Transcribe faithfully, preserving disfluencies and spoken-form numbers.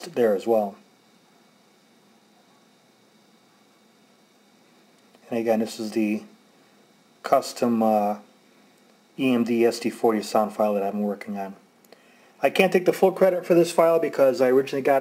there as well. And again, this is the custom uh, E M D S D forty sound file that I'm working on. I can't take the full credit for this file because I originally got